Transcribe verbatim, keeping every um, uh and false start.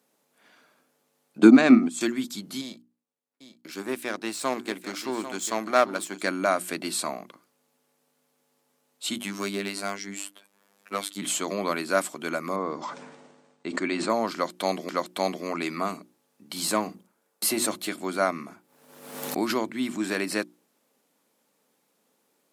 De même, celui qui dit « Je vais faire descendre quelque chose de semblable à ce qu'Allah a fait descendre. » Si tu voyais les injustes, lorsqu'ils seront dans les affres de la mort, et que les anges leur tendront, leur tendront les mains, disant « Laissez sortir vos âmes. Aujourd'hui vous allez être